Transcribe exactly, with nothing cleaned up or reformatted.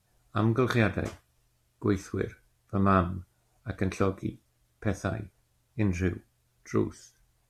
Amgylchiadau, gweithwyr, fy mam, ac yn llogi, pethau, unrhyw, drws.